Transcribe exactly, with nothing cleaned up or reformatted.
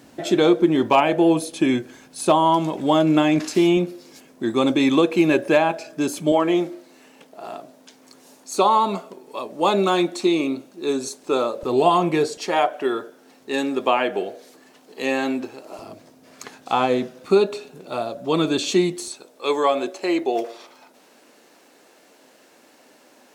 I want you to open your Bibles to Psalm one nineteen. We're going to be looking at that this morning. Uh, Psalm one nineteen is the, the longest chapter in the Bible. And uh, I put uh, one of the sheets over on the table.